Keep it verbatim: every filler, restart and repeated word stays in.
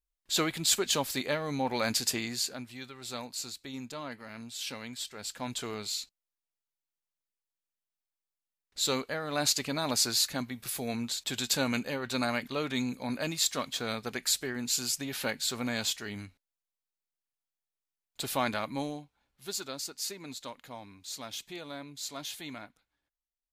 So we can switch off the aero model entities and view the results as bean diagrams showing stress contours. So aeroelastic analysis can be performed to determine aerodynamic loading on any structure that experiences the effects of an airstream. To find out more, visit us at siemens dot com slash P L M slash F E M A P